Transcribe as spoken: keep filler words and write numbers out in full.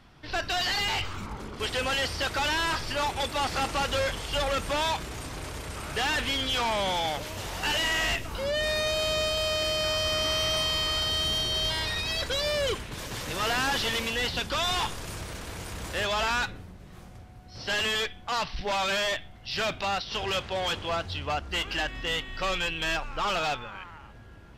Pas de l'air. Faut que je démolisse ce connard, sinon on passera pas de sur le pont d'Avignon. Allez. Et voilà, j'ai éliminé ce corps. Et voilà. Salut, enfoiré. Je passe sur le pont et toi, tu vas t'éclater comme une merde dans le ravin.